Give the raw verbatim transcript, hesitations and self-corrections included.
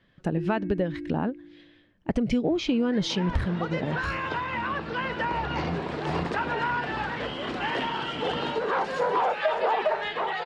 אתה לבד בדרך כלל, אתם תראו שיהיו אנשים איתכם בדרך.